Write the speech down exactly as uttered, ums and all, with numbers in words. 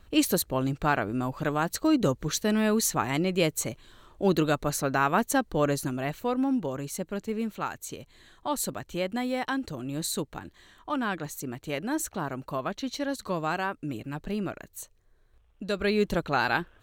Istospolnim parovima u Hrvatskoj dopušteno je usvajanje djece. Udruga poslodavaca poreznom reformom bori se protiv inflacije. Osoba tjedna je Antonio Supan. O naglascima tjedna s Klarom Kovačić razgovara Mirna Primorac. Dobro jutro, Klara.